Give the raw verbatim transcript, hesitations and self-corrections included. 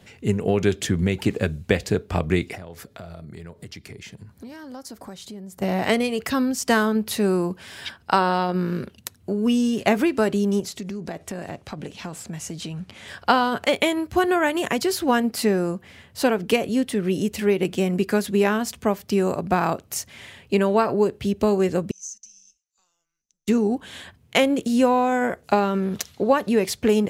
in order to make it a better public health, um, you know, education? Yeah, lots of questions there. And then it comes down to um, we, everybody needs to do better at public health messaging. Uh, and, and Puan Norraini, I just want to sort of get you to reiterate again, because we asked Professor Teo about, you know, what would people with obesity do? And your um, what you explained